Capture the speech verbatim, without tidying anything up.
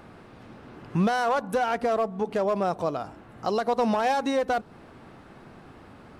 মা ওয়াদ্দাআকা রাব্বুকা ওয়া মা ক্বালা। আল্লাহ কত মায়া দিয়ে তার